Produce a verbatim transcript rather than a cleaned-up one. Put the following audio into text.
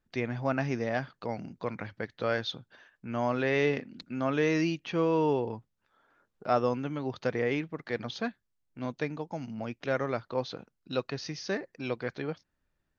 tienes buenas ideas con, con respecto a eso. No le, no le he dicho a dónde me gustaría ir porque no sé, no tengo como muy claro las cosas. Lo que sí sé, lo que estoy